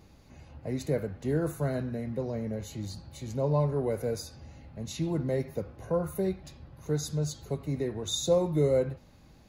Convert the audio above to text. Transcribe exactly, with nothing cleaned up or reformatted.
I used to have a dear friend named Elena. She's, she's no longer with us. And she would make the perfect Christmas cookie. They were so good.